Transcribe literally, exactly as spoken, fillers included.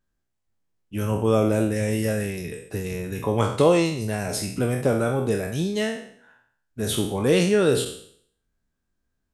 Yo no puedo hablarle a ella de, de, de cómo estoy ni nada. Simplemente hablamos de la niña, de su colegio, de su